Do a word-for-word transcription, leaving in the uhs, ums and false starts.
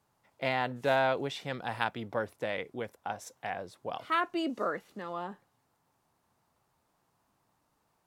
And uh, wish him a happy birthday with us as well. Happy birth, Noah.